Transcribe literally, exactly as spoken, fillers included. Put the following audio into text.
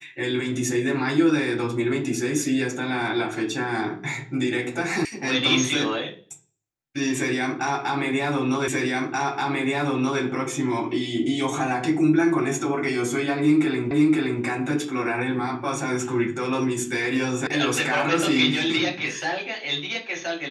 El veintiséis de mayo de dos mil veintiséis, sí, ya está la, la fecha directa. Buenísimo, Entonces, ¿eh? sí, sería a, a mediados, ¿no? De- Sería a, a mediados, ¿no? Del próximo. Y, y ojalá que cumplan con esto, porque yo soy alguien que le, alguien que le encanta explorar el mapa, o sea, descubrir todos los misterios en Pero los te carros prometo que yo el día y... que salga, el día que salga